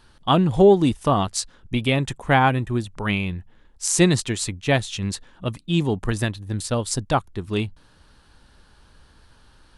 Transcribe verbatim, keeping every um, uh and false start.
Unholy thoughts began to crowd into his brain. Sinister suggestions of evil presented themselves seductively.